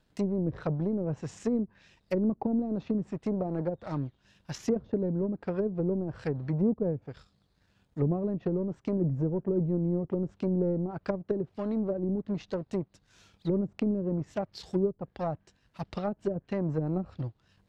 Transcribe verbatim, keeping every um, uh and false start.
אקטיביים, מחבלים, מרססים, אין מקום לאנשים מסיתים בהנהגת עם. השיח שלהם לא מקרב ולא מאחד, בדיוק ההפך. לומר להם שלא נסכים לגזרות לא הגיוניות, לא נסכים למעקב טלפונים ואלימות משטרתית, לא נסכים לרמיסת זכויות הפרט. הפרט זה אתם, זה אנחנו.